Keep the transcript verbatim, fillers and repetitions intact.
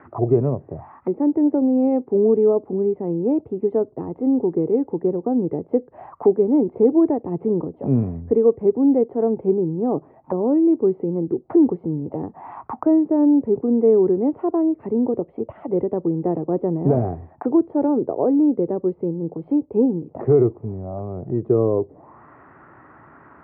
고개는 어때요? 산등성이의 봉우리와 봉우리 사이에 비교적 낮은 고개를 고개라고 합니다. 즉 고개는 재보다 낮은 거죠. 음. 그리고 백운대처럼 대는요 널리 볼 수 있는 높은 곳입니다. 북한산 백운대에 오르면 사방이 가린 곳 없이 다 내려다 보인다라고 하잖아요. 네. 그곳처럼 널리 내다볼 수 있는 곳이 대입니다. 그렇군요. 이 저